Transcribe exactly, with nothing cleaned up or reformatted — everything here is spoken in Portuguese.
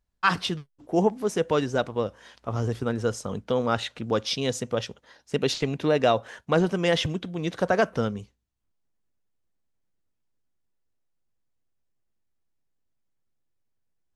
parte do corpo você pode usar para fazer finalização. Então, acho que botinha sempre, eu acho, sempre achei muito legal. Mas eu também acho muito bonito o katagatame.